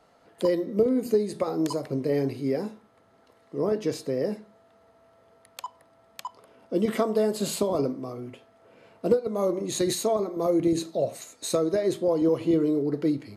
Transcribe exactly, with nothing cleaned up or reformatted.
Then move these buttons up and down here, right, just there, and you come down to silent mode. And at the moment you see silent mode is off, so that is why you're hearing all the beeping.